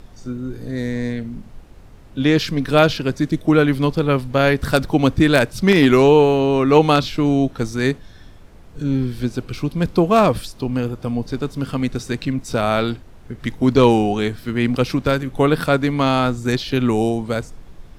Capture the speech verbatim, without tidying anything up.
לי יש מגרש שרציתי כולה לבנות עליו בית חד קומתי לעצמי, לא, לא משהו כזה, וזה פשוט מטורף. זאת אומרת, אתה מוצא את עצמך מתעסק עם צה"ל, ופיקוד העורף, ועם רשות, כל אחד עם הזה שלו, ואז